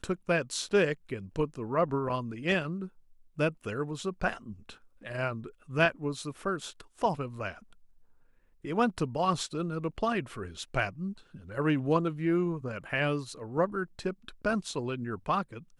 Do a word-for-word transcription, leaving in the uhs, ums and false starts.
took that stick and put the rubber on the end, that there was a patent, and that was the first thought of that. He went to Boston and applied for his patent, and every one of you that has a rubber-tipped pencil in your pocket